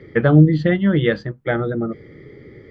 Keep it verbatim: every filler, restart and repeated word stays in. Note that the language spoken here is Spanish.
completan un diseño y hacen planos de manufactura.